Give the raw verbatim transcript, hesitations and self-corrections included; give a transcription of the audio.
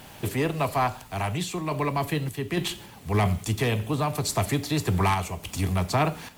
Verina fa raha misy olona mbola mahafeno fepetra mbola midika ihany koa zany fa tsy tafetotra izy dia mbola azo ampidirina tsara